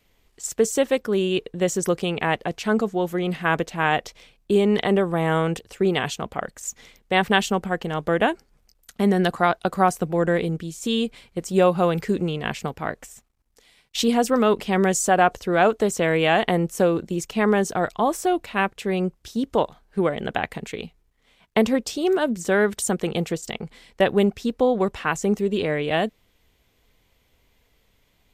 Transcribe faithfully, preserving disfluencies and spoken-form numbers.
Specifically, this is looking at a chunk of wolverine habitat in and around three national parks. Banff National Park in Alberta, and then the cro- across the border in B C, it's Yoho and Kootenay National Parks. She has remote cameras set up throughout this area, and so these cameras are also capturing people who are in the backcountry. And her team observed something interesting, that when people were passing through the area,